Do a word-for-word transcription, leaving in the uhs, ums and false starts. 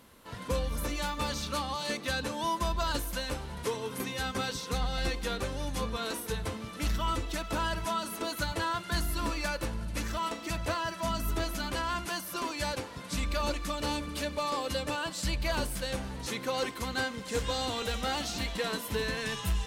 بغضیمش راه گلومو بسته، بغضیمش راه گلومو بسته. میخوام که پرواز بزنم به سویت، میخوام که پرواز بزنم به سویت. چیکار کنم که بال من شکسته، چیکار کنم که بال من شکسته.